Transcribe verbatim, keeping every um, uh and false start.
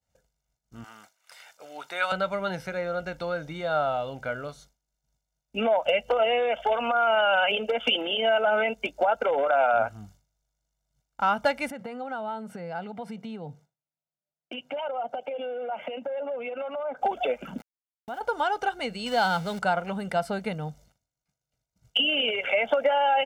Ujú. ¿Ustedes van a permanecer ahí durante todo el día, don Carlos? No, esto es de forma indefinida las veinticuatro horas. Uh-huh. Hasta que se tenga un avance, algo positivo. Y claro, hasta que la gente del gobierno nos escuche. ¿Van a tomar otras medidas, don Carlos, en caso de que no? Y eso ya